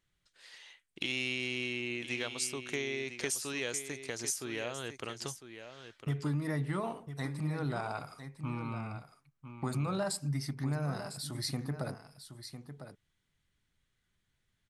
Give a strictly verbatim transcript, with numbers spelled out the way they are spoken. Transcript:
Y digamos tú qué, qué estudiaste, qué has estudiado de pronto. Eh, pues mira, yo he tenido la, mm, pues no la disciplina suficiente para